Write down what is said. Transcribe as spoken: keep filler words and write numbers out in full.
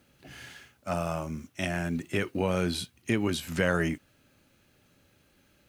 Um, and it was, it was very,